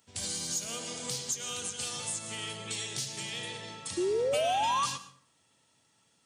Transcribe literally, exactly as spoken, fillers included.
Son muchos los que mienten.